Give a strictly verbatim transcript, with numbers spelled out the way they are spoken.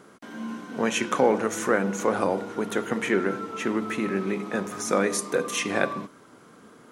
When she called her friend for help with her computer, she repeatedly emphasized that she hadn't.